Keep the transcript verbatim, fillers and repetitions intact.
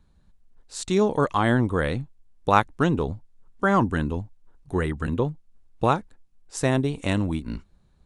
Steel or iron gray, black brindle, brown brindle, gray brindle, black, sandy, and wheaten.